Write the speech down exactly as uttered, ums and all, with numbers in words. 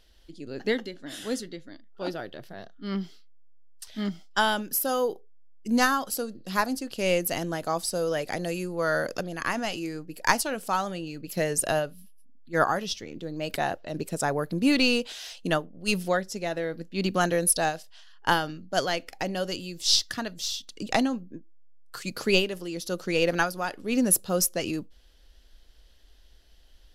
They're different. Boys are different. Boys are different. Mm. Mm. Um. So now, so having two kids and like also like I know you were. I mean, I met you. Because I started following you because of your artistry and doing makeup, and because I work in beauty. You know, we've worked together with Beauty Blender and stuff. Um. But like, I know that you've sh kind of. Sh I know creatively, you're still creative, and I was reading this post that you